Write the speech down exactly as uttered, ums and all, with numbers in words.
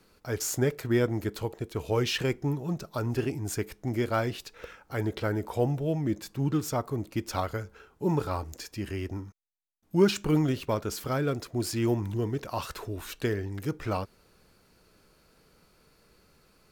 Als Snack werden getrocknete Heuschrecken und andere Insekten gereicht. Eine kleine Kombo mit Dudelsack und Gitarre umrahmt die Reden. Ursprünglich war das Freilandmuseum nur mit acht Hofstellen geplant.